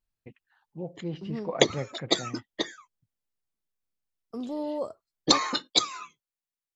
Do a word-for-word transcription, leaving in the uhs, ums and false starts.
वो किस चीज को हम्म अट्रैक्ट करता है? वो